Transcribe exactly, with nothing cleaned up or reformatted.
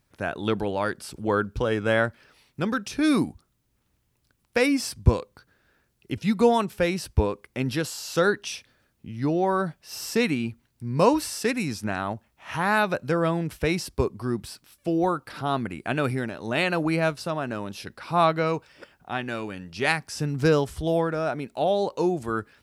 that liberal arts wordplay there. Number two, Facebook. If you go on Facebook and just search your city, most cities now have their own Facebook groups for comedy. I know here in Atlanta we have some. I know in Chicago. I know in Jacksonville, Florida. I mean, all over